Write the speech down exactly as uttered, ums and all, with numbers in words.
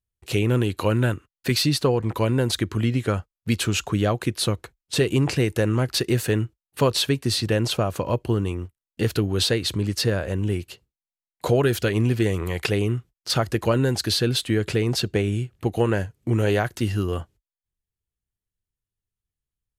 Kanerne i Grønland fik sidste år den grønlandske politiker Vitus Qujaukitsoq til at indklage Danmark til F N for at svigte sit ansvar for oprydningen efter U S A's militære anlæg. Kort efter indleveringen af klagen trak det grønlandske selvstyre klagen tilbage på grund af unøjagtigheder.